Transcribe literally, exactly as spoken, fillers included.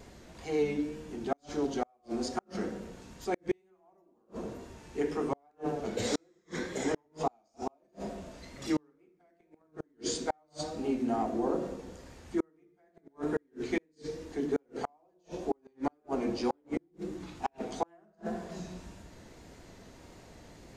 paid industrial jobs in this country. It's like being an auto worker. It provided a good middle-class life. If you were a meatpacking worker, your spouse need not work. If you were a meatpacking worker, your kids could go to college, or they might want to join you at a plant.